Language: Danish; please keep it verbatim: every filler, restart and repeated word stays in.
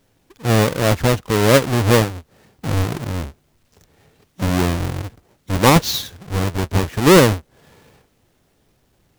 og er først gået af nu her øh, i, øh, i marts, hvor jeg blev pensioneret.